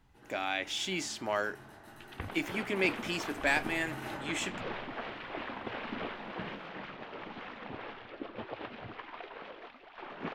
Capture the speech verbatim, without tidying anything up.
guy. She's smart. If you can make peace with Batman, you should...